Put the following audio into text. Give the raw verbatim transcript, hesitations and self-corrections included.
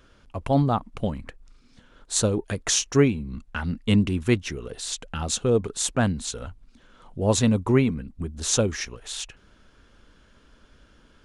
Upon that point, so extreme an individualist as Herbert Spencer was in agreement with the socialist.